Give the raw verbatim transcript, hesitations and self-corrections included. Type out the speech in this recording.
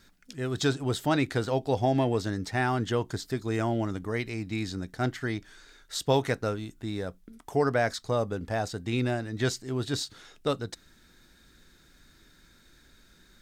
It was just it was funny because Oklahoma wasn't in town. Joe Castiglione, one of the great A Ds in the country, spoke at the the uh, quarterbacks club in Pasadena, and, and just it was just the. the